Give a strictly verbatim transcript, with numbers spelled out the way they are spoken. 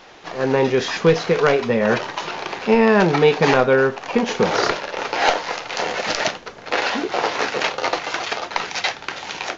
and then just twist it right there and make another pinch twist.